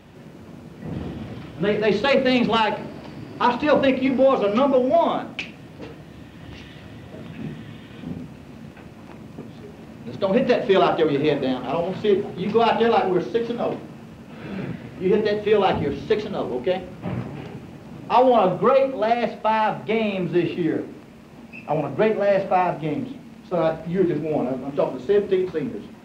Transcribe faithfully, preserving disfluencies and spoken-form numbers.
And they, they say things like, I still think you boys are number one. Just don't hit that field out there with your head down. I don't want to see it. You go out there like we're six and oh. You hit that field like you're six and oh, okay? I want a great last five games this year. I want a great last five games. So I, you're just one. I'm talking to seventeen seniors.